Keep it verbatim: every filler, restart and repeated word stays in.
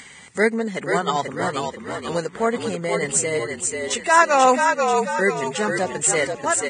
Bergman had Bergman won all the money, all the money, and when the porter came in and said, Chicago, Chicago, Bergman jumped up and said, what?